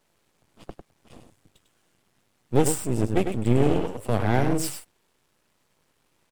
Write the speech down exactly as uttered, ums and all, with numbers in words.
This is a big deal for Hans